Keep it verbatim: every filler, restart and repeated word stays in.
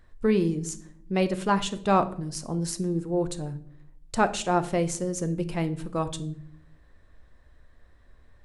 breeze made a flash of darkness on the smooth water, touched our faces and became forgotten.